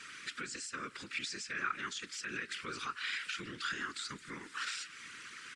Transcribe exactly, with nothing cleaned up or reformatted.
exploser, ça va propulser celle-là et ensuite celle-là explosera. Je vous montrerai hein, tout simplement.